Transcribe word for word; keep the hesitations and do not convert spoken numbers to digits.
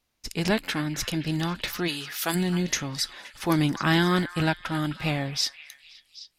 Electrons can be knocked free from the neutrals, forming ion-electron pairs.